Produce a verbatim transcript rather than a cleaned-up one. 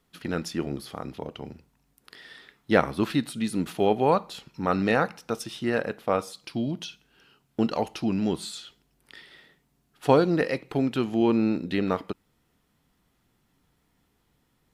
Finanzierungsverantwortung. Ja, soviel zu diesem Vorwort. Man merkt, dass sich hier etwas tut und auch tun muss. Folgende Eckpunkte wurden demnach